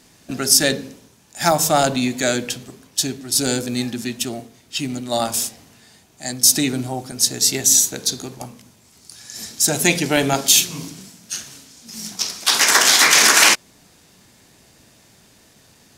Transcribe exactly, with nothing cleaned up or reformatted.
But said, how far do you go to, to preserve an individual human life? And Stephen Hawking says, yes, that's a good one. So thank you very much.